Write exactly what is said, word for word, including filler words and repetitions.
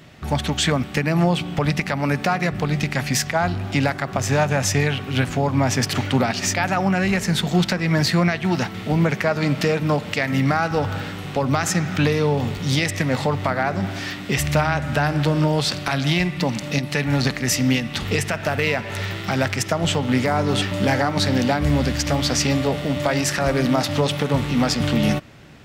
Construcción. Tenemos política monetaria, política fiscal y la capacidad de hacer reformas estructurales. Cada una de ellas en su justa dimensión ayuda. Un mercado interno que, animado por más empleo y este mejor pagado, está dándonos aliento en términos de crecimiento. Esta tarea a la que estamos obligados la hagamos en el ánimo de que estamos haciendo un país cada vez más próspero y más incluyente.